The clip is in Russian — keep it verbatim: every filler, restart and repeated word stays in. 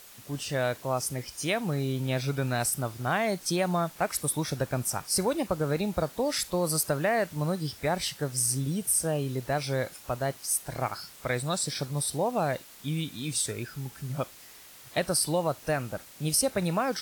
Куча классных тем и неожиданная основная тема, так что слушай до конца. Сегодня поговорим про то, что заставляет многих пиарщиков злиться или даже впадать в страх. Произносишь одно слово и, и все, их мукнет. Это слово «тендер». Не все понимают,